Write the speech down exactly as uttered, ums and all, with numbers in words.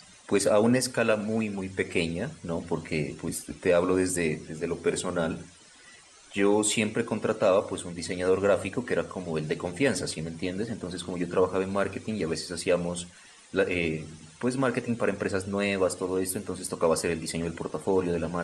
Pues a una escala muy, muy pequeña, ¿no? Porque pues te hablo desde, desde lo personal. Yo siempre contrataba pues un diseñador gráfico que era como el de confianza, ¿sí me entiendes? Entonces como yo trabajaba en marketing y a veces hacíamos la- eh, pues marketing para empresas nuevas, todo esto, entonces tocaba hacer el diseño del portafolio de la marca